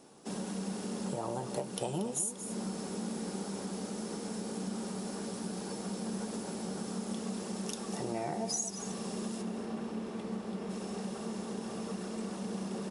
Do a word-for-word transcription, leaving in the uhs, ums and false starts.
The Olympic Games. The nurse.